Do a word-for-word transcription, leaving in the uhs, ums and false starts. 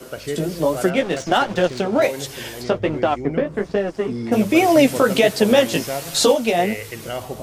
student loan forgiveness, not just the rich, something Doctor Bitzer says they conveniently forget to mention. So again,